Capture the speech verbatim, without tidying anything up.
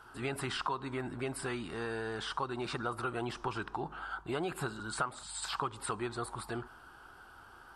Więcej szkody, więcej szkody niesie dla zdrowia niż pożytku. Ja nie chcę sam szkodzić sobie, w związku z tym